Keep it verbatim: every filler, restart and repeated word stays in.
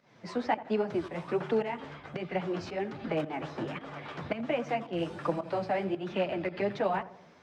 sus activos de infraestructura de transmisión de energía. La empresa, que como todos saben dirige Enrique Ochoa,